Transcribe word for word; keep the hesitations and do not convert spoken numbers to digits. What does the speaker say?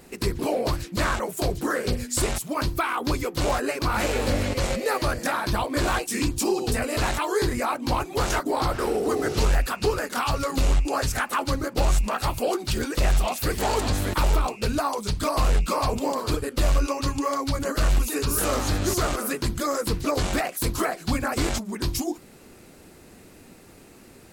They born nine oh four bread, six one five where your boy lay my head. Never die, down me like T two. Tell it like I really had man, what I go do. When me bullet a bullet, all the road boys scatter. When me bust microphone, kill ethos for fun. I found the laws of God and God won. Put the devil on the run when they represent the sun. You represent the guns and blow backs and crack. When I hit you with the truth.